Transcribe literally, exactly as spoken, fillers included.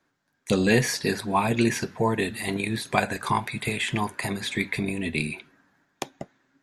The list is widely supported and used by the computational chemistry community.